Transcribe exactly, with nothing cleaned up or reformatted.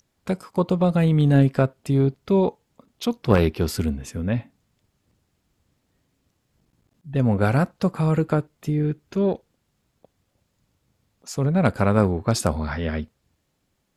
全く言葉が意味ないかっていうと、ちょっとは影響するんですよね。でもガラッと変わるかっていうと、それなら体を動かした方が早いっ